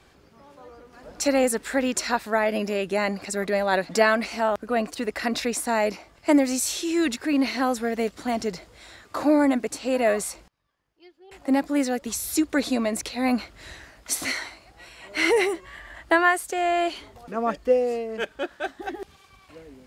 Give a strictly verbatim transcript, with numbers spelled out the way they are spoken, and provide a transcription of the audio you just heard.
Today is a pretty tough riding day again because we're doing a lot of downhill. We're going through the countryside and there's these huge green hills where they've planted corn and potatoes. The Nepalese are like these superhumans carrying... Namaste! Namaste!